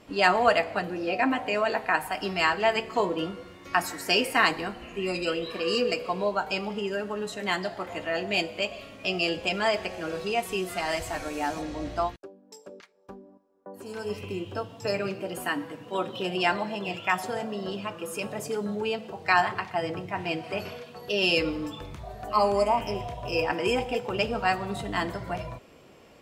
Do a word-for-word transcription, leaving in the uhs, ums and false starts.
Y ahora cuando llega Mateo a la casa y me habla de coding a sus seis años, digo yo, increíble cómo va, hemos ido evolucionando, porque realmente en el tema de tecnología sí se ha desarrollado un montón. Ha sido distinto pero interesante, porque digamos en el caso de mi hija, que siempre ha sido muy enfocada académicamente, eh, ahora el, eh, a medida que el colegio va evolucionando, pues